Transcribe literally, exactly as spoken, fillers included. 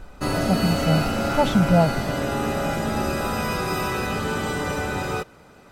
Second set, crushing death.